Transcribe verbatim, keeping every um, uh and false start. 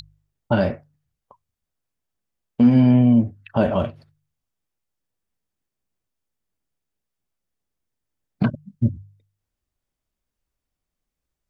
はい。うーん。はいはい。うん